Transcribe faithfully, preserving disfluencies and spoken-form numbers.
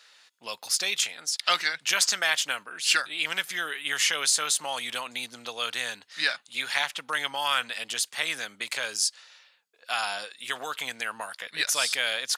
local stagehands. Okay. Just to match numbers. Sure. Even if your your show is so small you don't need them to load in. Yeah. You have to bring them on and just pay them because uh, you're working in their market. Yes. It's like a, it's